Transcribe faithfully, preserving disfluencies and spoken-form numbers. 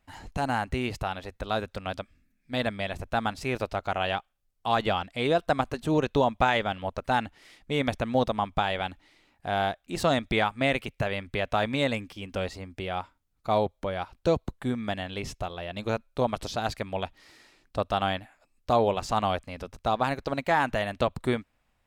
tänään tiistaina sitten laitettu noita meidän mielestä tämän siirtotakaraja-ajan. Ei välttämättä juuri tuon päivän, mutta tämän viimeisten muutaman päivän ää, isoimpia, merkittävimpiä tai mielenkiintoisimpia kauppoja top kymmenen listalla. Ja niin kuin Tuomas tuossa äsken mulle tota noin, tauolla sanoit, niin tota, tämä on vähän niin kuin tämmöinen käänteinen top kymmenen.